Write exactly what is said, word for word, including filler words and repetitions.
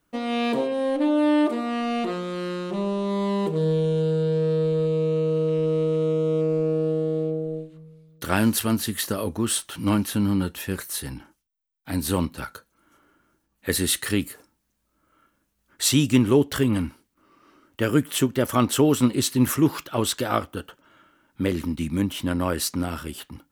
dreiundzwanzigster August neunzehnhundertvierzehn, ein Sonntag. Es ist Krieg. Sieg in Lothringen. Der Rückzug der Franzosen ist in Flucht ausgeartet, melden die Münchner Neuesten Nachrichten.